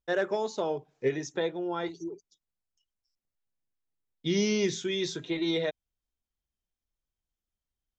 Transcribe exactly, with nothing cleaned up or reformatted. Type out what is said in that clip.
Era com o sol. Eles pegam a... Isso, isso, que ele